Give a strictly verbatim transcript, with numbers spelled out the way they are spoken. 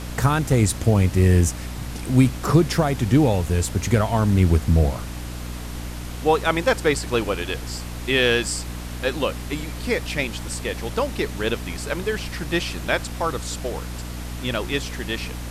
Conte's point is, we could try to do all this, but you got to arm me with more. Well, I mean, that's basically what it is. Is uh, look, you can't change the schedule. Don't get rid of these. I mean, there's tradition. That's part of sport. You know, is tradition.